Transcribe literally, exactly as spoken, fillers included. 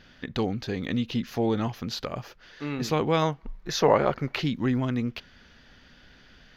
daunting and you keep falling off and stuff, mm. it's like, well, it's alright, I can keep rewinding.